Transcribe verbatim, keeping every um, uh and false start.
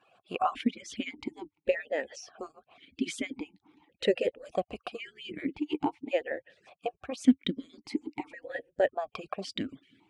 He offered his hand to the Baroness, who, descending, took it with a peculiarity of manner imperceptible to everyone but Monte Cristo.